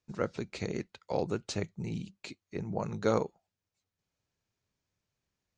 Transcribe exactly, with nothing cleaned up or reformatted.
and replicate all the technique in one go.